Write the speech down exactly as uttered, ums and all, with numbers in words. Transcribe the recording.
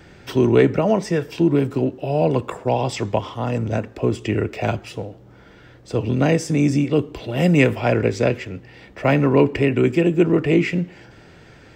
fluid wave, but I want to see that fluid wave go all across or behind that posterior capsule. So nice and easy. Look, plenty of hydrodissection. Trying to rotate it. Do we get a good rotation?